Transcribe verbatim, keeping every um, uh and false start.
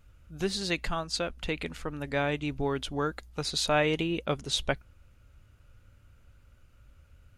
This is a concept taken from the Guy Debord's work, The Society of the Spectrum.